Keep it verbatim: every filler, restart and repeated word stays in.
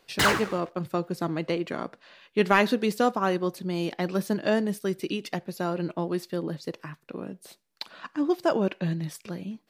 Should I give up and focus on my day job? Your advice would be so valuable to me. I'd listen earnestly to each episode and always feel lifted afterwards. I love that word, earnestly.